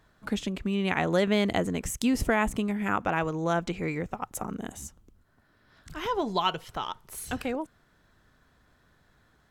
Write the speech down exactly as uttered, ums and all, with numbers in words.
Christian community I live in as an excuse for asking her out, but I would love to hear your thoughts on this. I have a lot of thoughts. Okay, well.